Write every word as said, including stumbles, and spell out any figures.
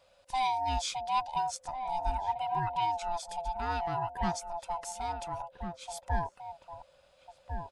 Yes, she did instantly that it would be more dangerous to deny my request than to accede to it. She spoke.